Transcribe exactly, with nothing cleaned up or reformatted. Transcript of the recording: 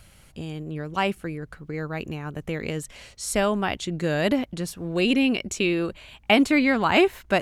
in your life or your career right now, that there is so much good just waiting to enter your life, but